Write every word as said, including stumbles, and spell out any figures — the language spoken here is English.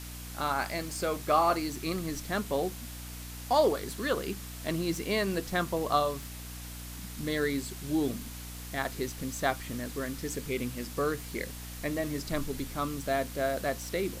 Uh, and so God is in his temple always, really, and he's in the temple of Mary's womb at his conception, as we're anticipating his birth here. And then his temple becomes that uh, that stable